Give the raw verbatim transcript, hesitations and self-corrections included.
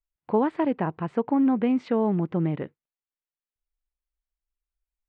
壊されたパソコンの弁償を求める。